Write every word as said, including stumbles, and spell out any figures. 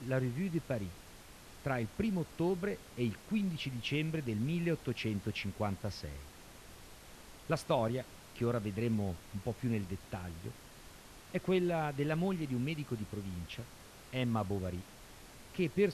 la Revue de Paris tra il primo ottobre e il quindici dicembre del milleottocentocinquantasei. La storia, che ora vedremo un po' più nel dettaglio, è quella della moglie di un medico di provincia, Emma Bovary, che per